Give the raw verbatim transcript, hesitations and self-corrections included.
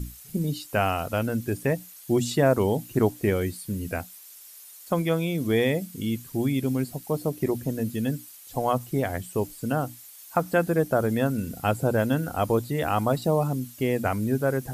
힘이시다 라는 뜻의 오시아로 기록되어 있습니다. 성경이 왜 이 두 이름을 섞어서 기록했는지는 정확히 알 수 없으나 학자들에 따르면 아사랴는 아버지 아마샤와 함께 남유다를